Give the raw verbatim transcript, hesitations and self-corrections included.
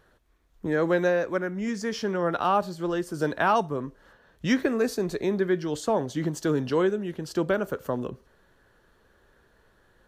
You know, when a when a musician or an artist releases an album, you can listen to individual songs. You can still enjoy them. You can still benefit from them.